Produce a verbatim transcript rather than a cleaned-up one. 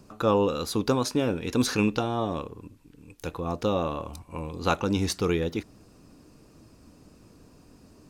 Jsou tam vlastně, je tam shrnutá taková ta základní historie těch